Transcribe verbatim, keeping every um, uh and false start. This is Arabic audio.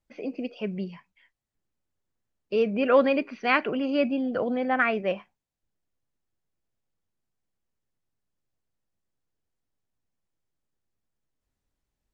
بس انت بتحبيها، إيه دي الاغنيه اللي تسمعيها تقولي هي دي الاغنيه اللي انا عايزاها؟